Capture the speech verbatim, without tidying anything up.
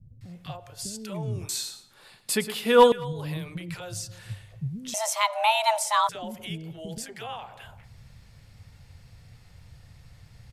Papa Stones to kill him because Jesus had made himself equal to God.